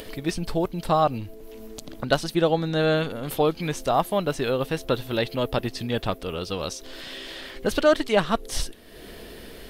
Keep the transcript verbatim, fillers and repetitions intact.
gewissen toten Pfaden. Und das ist wiederum eine Folgendes davon, dass ihr eure Festplatte vielleicht neu partitioniert habt oder sowas. Das bedeutet, ihr habt